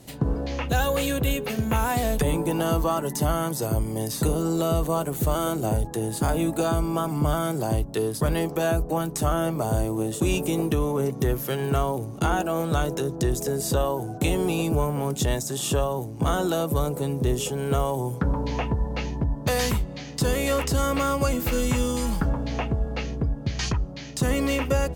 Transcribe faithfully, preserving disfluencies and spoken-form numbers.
Love when you deep in my head. Thinking of all the times I miss. Good love, all the fun like this. How you got my mind like this? Run it back one time, I wish we can do it different, no. I don't like the distance, so give me one more chance to show my love unconditional. Hey, take your time, I'll wait for you. Take me back